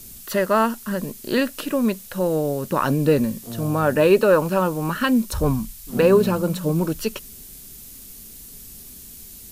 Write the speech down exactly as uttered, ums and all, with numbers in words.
제가 한 일 킬로미터도 안 되는 정말 레이더 영상을 보면 한 점, 매우 작은 점으로 찍히